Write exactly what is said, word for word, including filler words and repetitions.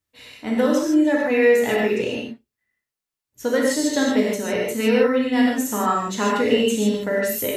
And those who need our prayers every day. So let's just jump into it. Today we're reading out of Psalm chapter eighteen, verse six.